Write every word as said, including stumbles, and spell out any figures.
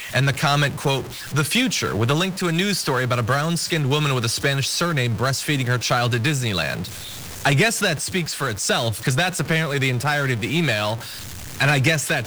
And the comment, quote, "The future," with a link to a news story about a brown-skinned woman with a Spanish surname breastfeeding her child at Disneyland. I guess that speaks for itself, because that's apparently the entirety of the email, and I guess that